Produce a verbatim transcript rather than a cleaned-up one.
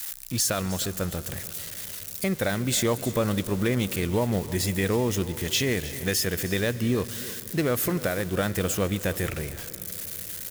Il Salmo settantatré. Entrambi si occupano di problemi che l'uomo desideroso di piacere ed essere fedele a Dio deve affrontare durante la sua vita terrena.